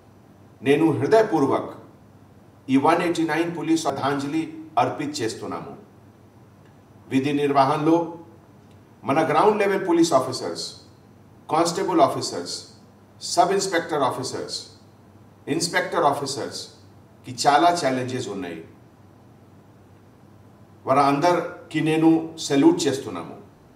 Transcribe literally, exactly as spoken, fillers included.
నేను హృదయపూర్వక్ ఈ one eighty nine police శ్రద్ధాంజలి అర్పిత్ చేస్తున్నాము. విధి నిర్వహణలో మన ground level police officers, constable officers, sub inspector officers, inspector officers కి చాలా ఛాలెంజెస్ ఉన్నాయి. వారందరికీ నేను సెల్యూట్ చేస్తున్నాము.